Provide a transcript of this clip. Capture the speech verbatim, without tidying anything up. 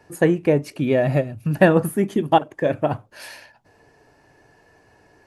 सही कैच किया है। मैं उसी की बात कर रहा।